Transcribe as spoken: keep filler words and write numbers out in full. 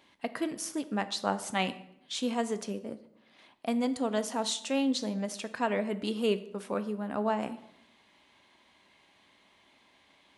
I couldn't sleep much last night." She hesitated, and then told us how strangely Mister Cutter had behaved before he went away.